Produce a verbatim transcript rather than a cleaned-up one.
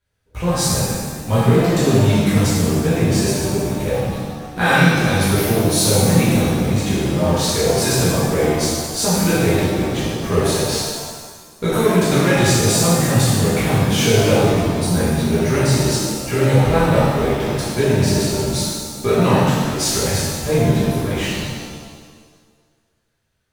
Plus then, migrated to a new customer billing system the weekend. And, as before so many companies during large-scale system upgrades, suffered a data breach in the process. According to the register, some customer accounts showed other people's names and addresses during a planned upgrade to its billing systems, but not, it stressed, payment information.